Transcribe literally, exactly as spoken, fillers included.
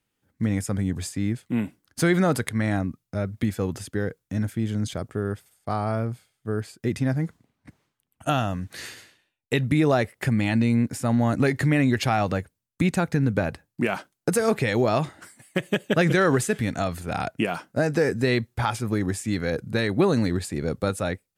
meaning it's something you receive. Mm. So even though it's a command, uh, be filled with the Spirit in Ephesians chapter five, verse eighteen, I think. Um, it'd be like commanding someone, like commanding your child, like be tucked in the bed. Yeah. It's like, okay, well, like they're a recipient of that. Yeah. Uh, they, they passively receive it. They willingly receive it, but it's like,